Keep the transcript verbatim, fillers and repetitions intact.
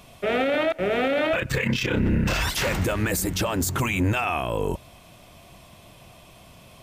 Attention. Check the message on screen now.